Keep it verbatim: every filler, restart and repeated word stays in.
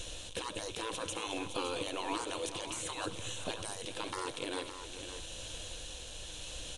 got a conference room uh, in Orlando with Ken Summer that day to come back in a